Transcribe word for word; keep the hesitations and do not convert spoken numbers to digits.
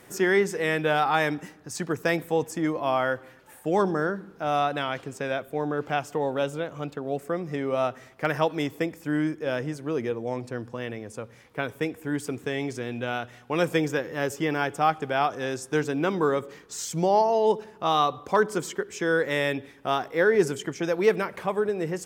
series, and uh, I am super thankful to our former, uh, now I can say that, former pastoral resident, Hunter Wolfram, who uh, kind of helped me think through, uh, he's really good at long-term planning, and so kind of think through some things, and uh, one of the things that, as he and I talked about, is there's a number of small uh, parts of Scripture and uh, areas of Scripture that we have not covered in the history